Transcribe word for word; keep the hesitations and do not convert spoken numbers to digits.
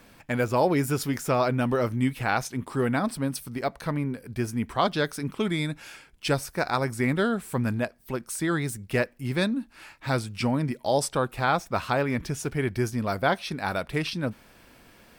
And as always, this week saw a number of new cast and crew announcements for the upcoming Disney projects, including Jessica Alexander from the Netflix series Get Even has joined the all-star cast of the highly anticipated Disney live-action adaptation of